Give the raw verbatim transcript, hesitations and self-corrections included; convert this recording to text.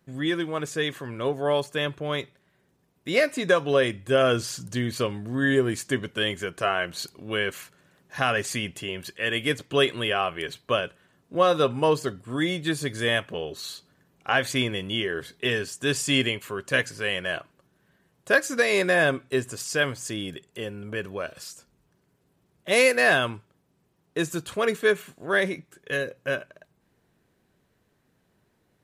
really want to say from an overall standpoint, the N C double A does do some really stupid things at times with how they seed teams, and it gets blatantly obvious. But one of the most egregious examples I've seen in years is this seeding for Texas A and M. Texas A and M is the seventh seed in the Midwest. A and M is the twenty-fifth ranked. Uh, uh,